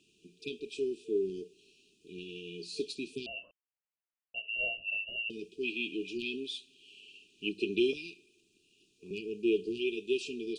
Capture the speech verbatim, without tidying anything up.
temperature for uh, sixty-five. To preheat your drums, you can do that, and that would be a great addition to this